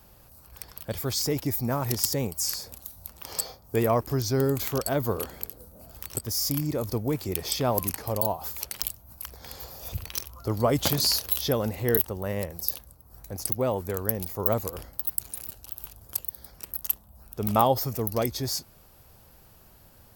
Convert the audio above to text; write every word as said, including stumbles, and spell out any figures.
and forsaketh not his saints. They are preserved forever, but the seed of the wicked shall be cut off. The righteous shall inherit the land, and dwell therein forever. The mouth of the righteous